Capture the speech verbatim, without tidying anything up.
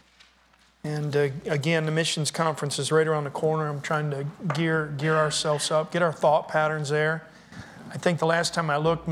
And uh, again, the missions conference is right around the corner. I'm trying to gear gear ourselves up, get our thought patterns there. I think the last time I looked,